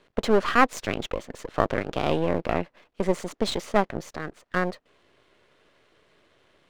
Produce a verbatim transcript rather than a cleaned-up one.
but to have had strange business at Fotheringay a year ago is a suspicious circumstance, and...